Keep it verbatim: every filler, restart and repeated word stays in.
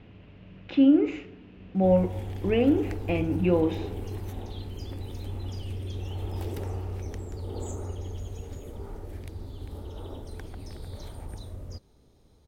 kings, moraines, and yaws.